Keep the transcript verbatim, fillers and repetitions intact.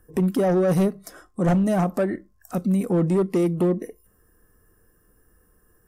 pin किया हुआ है और हमने यहाँ पर अपनी ऑडियो टेक डॉट